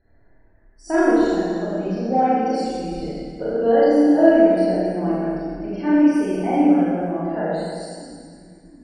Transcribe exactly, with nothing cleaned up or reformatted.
Sandwich nest colonies are widely distributed, but the bird is an early returning migrant and can be seen anywhere along our coasts.